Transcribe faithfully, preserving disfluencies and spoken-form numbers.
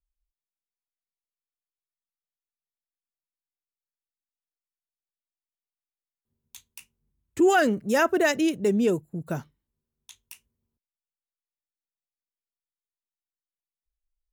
Tuwon ya fi daɗi da miyar kuka.